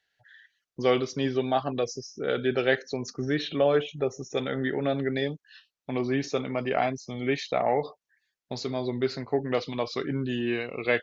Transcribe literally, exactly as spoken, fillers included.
Sollte es nie so machen, dass es äh, dir direkt so ins Gesicht leuchtet, das ist dann irgendwie unangenehm. Und du siehst dann immer die einzelnen Lichter auch. Muss immer so ein bisschen gucken, dass man das so indirekt